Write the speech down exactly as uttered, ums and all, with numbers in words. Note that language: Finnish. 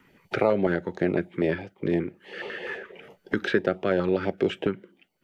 traumaja kokeneet miehet, niin yksi tapa, jolla he pystyvät